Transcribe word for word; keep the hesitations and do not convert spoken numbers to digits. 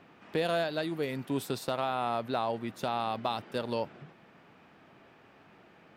per la Juventus sarà Vlahovic a batterlo.